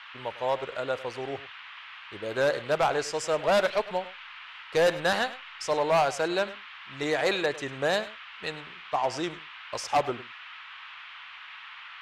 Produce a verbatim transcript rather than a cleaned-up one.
المقابر ألا فزوروها. يبقى ده النبي عليه الصلاة والسلام غير حكمه، كان نهى صلى الله عليه وسلم لعلة ما من تعظيم أصحاب